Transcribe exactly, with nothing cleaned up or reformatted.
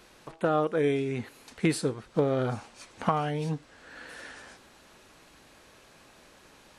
Chopped out a piece of uh, pine